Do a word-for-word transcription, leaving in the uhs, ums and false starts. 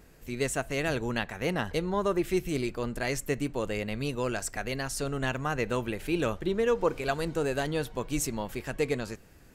Decides hacer alguna cadena. En modo difícil y contra este tipo de enemigo, las cadenas son un arma de doble filo. Primero porque el aumento de daño es poquísimo, fíjate que nos